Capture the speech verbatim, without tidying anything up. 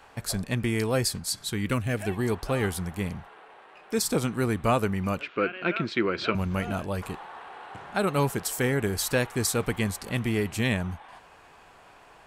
X an N B A license, so you don't have the real players in the game. This doesn't really bother me much, but I can see why someone might not like it. I don't know if it's fair to stack this up against N B A Jam.